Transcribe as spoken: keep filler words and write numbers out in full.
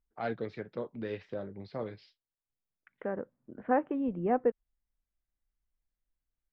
al concierto de este álbum, ¿sabes? Claro, sabes que yo iría, pero